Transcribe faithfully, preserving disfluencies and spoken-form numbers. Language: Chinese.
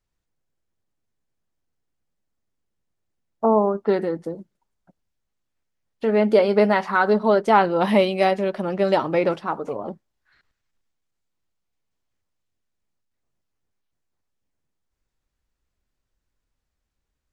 哦，对对对，这边点一杯奶茶，最后的价格还应该就是可能跟两杯都差不多了。